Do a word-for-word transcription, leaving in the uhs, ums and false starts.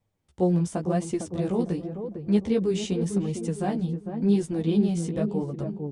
В полном согласии с природой, не требующей ни самоистязаний, ни изнурения себя голодом.